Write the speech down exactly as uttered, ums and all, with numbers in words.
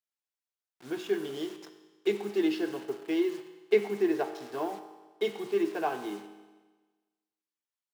Monsieur le ministre, écoutez les chefs d'entreprise, écoutez les artisans, écoutez les salariés.